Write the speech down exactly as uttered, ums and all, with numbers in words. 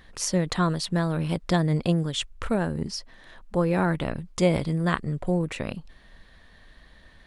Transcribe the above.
Sir Thomas Malory had done in English prose, Boiardo did in Latin poetry.